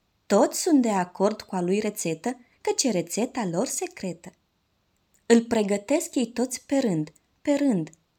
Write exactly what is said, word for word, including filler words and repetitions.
Toți sunt de acord cu a lui rețetă, căci e rețeta lor secretă. Îl pregătesc ei toți pe rând, pe rând,